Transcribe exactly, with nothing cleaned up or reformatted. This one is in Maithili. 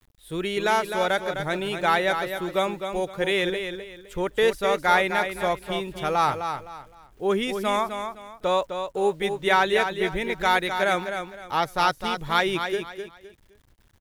सुरीला स्वरक धनी गायक सुगम पोखरेल छोटे सँ गायनक शौकीन छलाह। ओहि सँ तऽ ओ विद्यालयक विभिन्न कार्यक्रम आ साथी भाइक